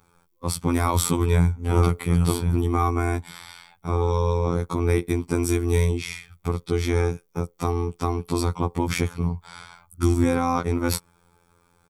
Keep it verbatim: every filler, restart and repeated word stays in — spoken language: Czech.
aspoň já osobně, já taky to asi vnímáme uh, jako nejintenzivnější, protože tam, tam to zaklaplo všechno. Důvěra, invest